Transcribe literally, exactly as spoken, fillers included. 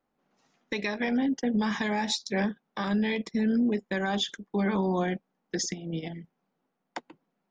The Government of Maharashtra honoured him with the Raj Kapoor Award the same year.